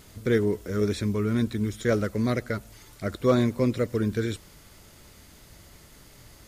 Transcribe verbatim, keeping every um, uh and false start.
O emprego e o desenvolvemento industrial da comarca actúan en contra por intereses